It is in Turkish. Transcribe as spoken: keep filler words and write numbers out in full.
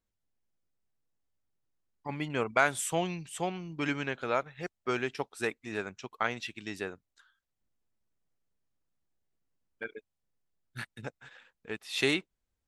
Ama bilmiyorum. Ben son son bölümüne kadar hep böyle çok zevkli izledim. Çok aynı şekilde izledim. Evet. Evet. Şey